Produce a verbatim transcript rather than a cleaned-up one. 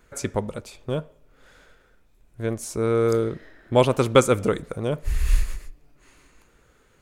pobrać, nie? Więc yy, można też bez F-Droida, nie?